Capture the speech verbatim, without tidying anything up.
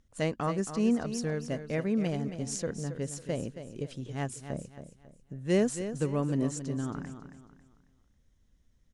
Saint Augustine observed that every man is certain of his faith if he has faith. This the Romanists deny.